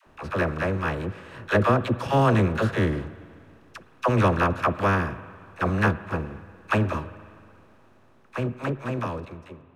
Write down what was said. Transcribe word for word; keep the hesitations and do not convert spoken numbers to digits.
สแลมได้ไหมแล้วก็อีกข้อหนึ่งก็คือต้องยอมรับครับว่าน้ำหนักมันไม่เบาไม่ไม่ไม่เบาจริงๆ